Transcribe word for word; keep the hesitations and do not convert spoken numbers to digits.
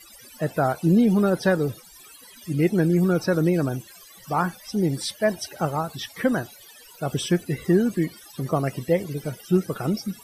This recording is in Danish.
at der i ni hundrede-tallet, i midten af ni hundrede-tallet mener man, var sådan en spansk-arabisk købmand, der besøgte Hedeby, som godt nok i dag ligger syd for grænsen,